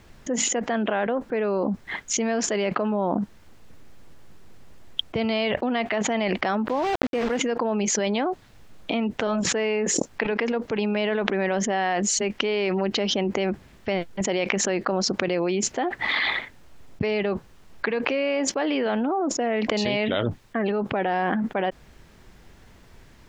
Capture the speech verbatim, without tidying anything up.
sé si sea tan raro, pero sí me gustaría como tener una casa en el campo. Siempre ha sido como mi sueño. Entonces creo que es lo primero, lo primero. O sea, sé que mucha gente pensaría que soy como súper egoísta, pero creo que es válido, ¿no? O sea, el tener sí, claro. algo para, para...